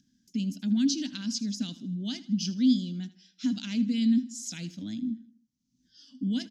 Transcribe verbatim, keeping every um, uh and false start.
things, I want you to ask yourself, what dream have I been stifling? What